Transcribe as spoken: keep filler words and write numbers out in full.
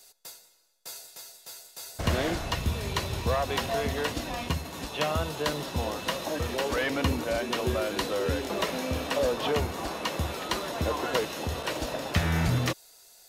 Name? Robbie Krieger. John Dinsmore. Raymond Daniel Manzarek. Uh, Jim. Application.